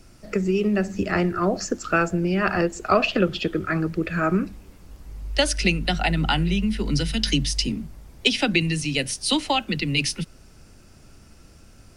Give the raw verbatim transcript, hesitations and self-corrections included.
gesehen, dass Sie einen Aufsitzrasenmäher als Ausstellungsstück im Angebot haben. Das klingt nach einem Anliegen für unser Vertriebsteam. Ich verbinde Sie jetzt sofort mit dem nächsten